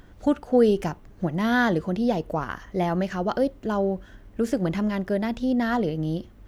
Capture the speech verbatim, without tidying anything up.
พูดคุยกับหัวหน้าหรือคนที่ใหญ่กว่าแล้วไหมคะว่าเอ้ยเรารู้สึกเหมือนทำงานเกินหน้าที่นะหรืออย่างนี้